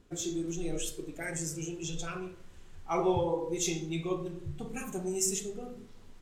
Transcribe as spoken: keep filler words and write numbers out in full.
siebie różnie, ja już spotykałem się z różnymi rzeczami, albo wiecie, niegodnym, to prawda, my nie jesteśmy godni.